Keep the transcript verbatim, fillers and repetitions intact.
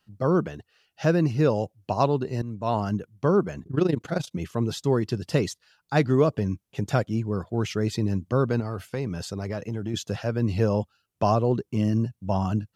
bourbon, Heaven Hill bottled in bond bourbon. It really impressed me from the story to the taste. I grew up in Kentucky where horse racing and bourbon are famous, and I got introduced to Heaven Hill bottled in bond